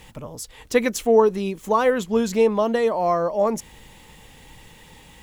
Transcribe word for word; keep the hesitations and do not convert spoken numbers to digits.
Tickets for the Flyers Blues game Monday are on